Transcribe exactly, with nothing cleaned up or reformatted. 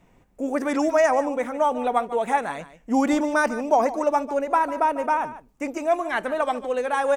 กูก็จะไปรู้ไหมว่ามึงไปข้างนอกมึงระวังตัวแค่ไหนอยู่ดีมึงมาถึงมึงบอกให้กูระวังตัวในบ้านในบ้านในบ้านจริงๆแล้วมึงอาจจะไม่ระวังตัวเลยก็ได้เว้ย